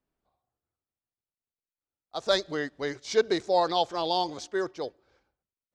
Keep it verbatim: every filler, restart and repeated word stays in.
I think we, we should be far enough and along of a spiritual